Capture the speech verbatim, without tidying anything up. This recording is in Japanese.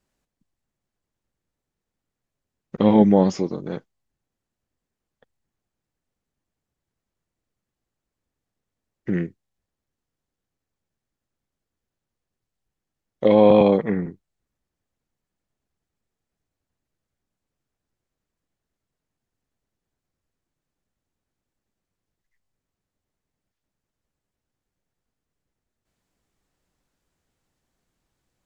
ああ、まあそうだね。うん。ああ、うん。